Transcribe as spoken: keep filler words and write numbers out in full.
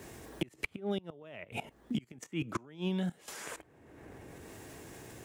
is peeling away. You can see green